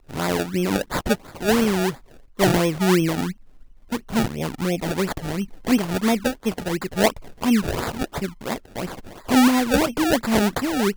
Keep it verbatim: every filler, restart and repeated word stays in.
Five minutes to three, growled Newman. It can't be more by this time, and I had my breakfast at eight o'clock, and such a breakfast, and my regular time too.